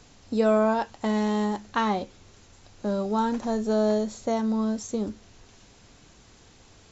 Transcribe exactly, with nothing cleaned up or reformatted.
You and I uh, want the same thing.